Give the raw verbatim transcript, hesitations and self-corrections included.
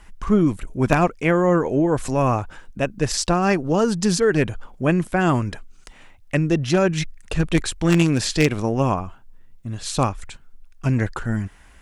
proved without error or flaw that the sty was deserted when found, and the judge kept explaining the state of the law in a soft undercurrent.